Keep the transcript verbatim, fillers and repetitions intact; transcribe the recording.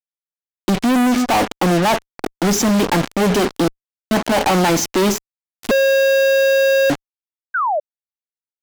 If you missed out on a lot recently unfolded in Singapore online space,